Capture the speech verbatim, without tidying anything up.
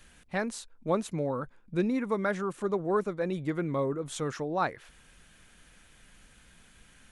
Hence, once more, the need of a measure for the worth of any given mode of social life.